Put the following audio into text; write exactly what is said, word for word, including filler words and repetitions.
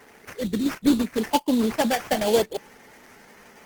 إدريس ديبي في الحكم لسبع سنوات